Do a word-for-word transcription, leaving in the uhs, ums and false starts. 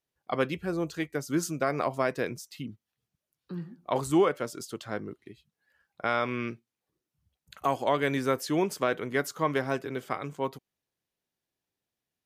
aber die Person trägt das Wissen dann auch weiter ins Team. Mhm. Auch so etwas ist total möglich. Ähm, auch organisationsweit. Und jetzt kommen wir halt in eine Verantwortung